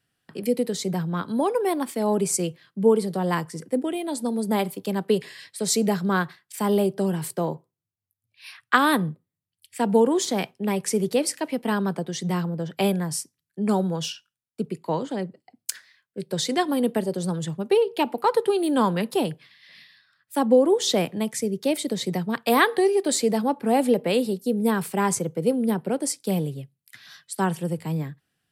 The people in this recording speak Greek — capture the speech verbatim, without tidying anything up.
Διότι το Σύνταγμα μόνο με αναθεώρηση μπορείς να το αλλάξεις. Δεν μπορεί ένας νόμος να έρθει και να πει στο Σύνταγμα θα λέει τώρα αυτό. Αν θα μπορούσε να εξειδικεύσει κάποια πράγματα του Συντάγματος ένας νόμος τυπικός, το Σύνταγμα είναι υπέρτατος νόμος έχουμε πει και από κάτω του είναι οι νόμοι, οκ. Okay. Θα μπορούσε να εξειδικεύσει το Σύνταγμα εάν το ίδιο το Σύνταγμα προέβλεπε, είχε εκεί μια φράση ρε παιδί μου, μια πρόταση και έλεγε στο άρθρο δεκαεννιά.